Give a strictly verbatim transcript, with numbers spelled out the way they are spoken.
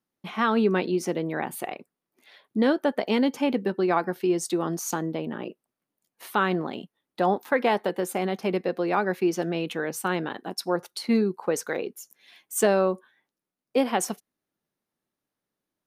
how you might use it in your essay. Note that the annotated bibliography is due on Sunday night. Finally, don't forget that this annotated bibliography is a major assignment. That's worth two quiz grades. So it has a